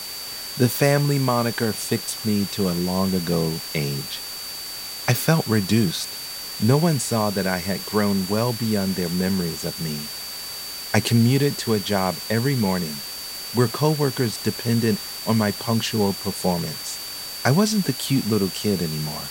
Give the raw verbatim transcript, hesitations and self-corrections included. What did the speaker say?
The family moniker fixed me to a long ago age. I felt reduced. No one saw that I had grown well beyond their memories of me. I commuted to a job every morning, where coworkers depended on my punctual performance. I wasn't the cute little kid anymore.